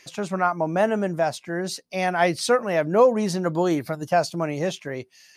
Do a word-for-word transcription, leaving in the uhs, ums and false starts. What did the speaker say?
Investors were not momentum investors. And I certainly have no reason to believe from the testimony history